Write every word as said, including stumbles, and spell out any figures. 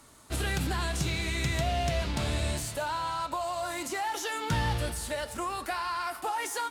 Взрыв ночи, мы с тобой держим этот свет в руках.